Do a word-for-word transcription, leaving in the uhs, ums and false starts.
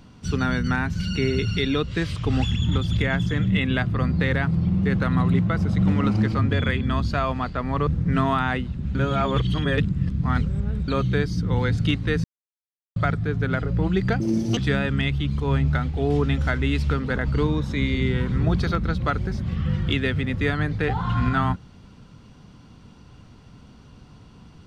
Una vez más, que elotes como los que hacen en la frontera de Tamaulipas, así como los que son de Reynosa o Matamoros, no hay. Elotes o esquites en partes de la República, en Ciudad de México, en Cancún, en Jalisco, en Veracruz y en muchas otras partes, y definitivamente no.